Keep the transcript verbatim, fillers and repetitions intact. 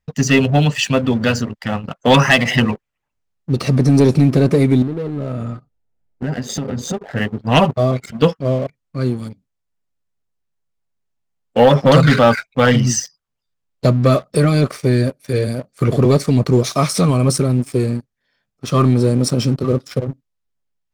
زي ما هو مفيش مد والجزر والكلام ده، فهو حاجة حلوة. بتحب تنزل اتنين تلاتة ايه بالليل ولا؟ لا الص- الصبح بالنهار اه في الظهر. اه ايوه ايوه. هو الحوار طب بيبقى مم. كويس. طب ايه رأيك في في في الخروجات في مطروح احسن ولا مثلا في في شرم زي مثلا عشان انت جربت شرم؟